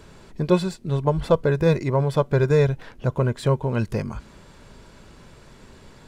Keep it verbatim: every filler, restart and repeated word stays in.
entonces nos vamos a perder y vamos a perder la conexión con el tema.